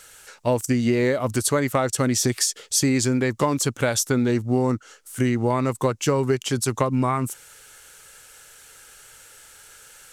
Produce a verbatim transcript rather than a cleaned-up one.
of the year, of the twenty-five twenty-six season. They've gone to Preston. They've won three one. I've got Joe Richards. I've got Man.